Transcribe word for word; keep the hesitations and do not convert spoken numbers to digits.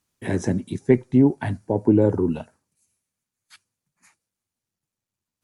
as an effective and popular ruler.